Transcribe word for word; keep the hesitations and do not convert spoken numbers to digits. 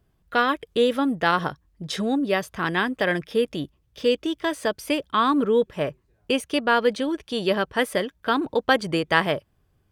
काट एवं दाह, झूम या स्थानांतरण खेती, खेती का सबसे आम रूप है, इसके बावजूद कि यह फसल कम उपज देता है।